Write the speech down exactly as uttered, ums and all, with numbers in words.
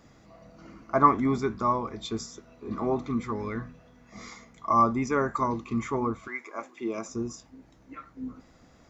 I don't use it though, it's just an old controller. Uh, these are called Controller Freak F P S's.